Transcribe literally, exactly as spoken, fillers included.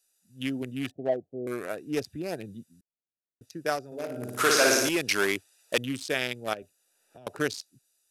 you when you used to write for uh, E S P N and you, twenty eleven, Chris has the injury, and you saying like, oh, Chris